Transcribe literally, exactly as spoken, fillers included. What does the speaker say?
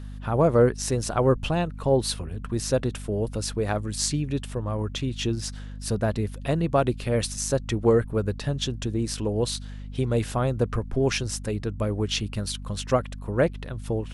However, since our plan calls for it, we set it forth as we have received it from our teachers, so that if anybody cares to set to work with attention to these laws, he may find the proportions stated by which he can construct correct and faultless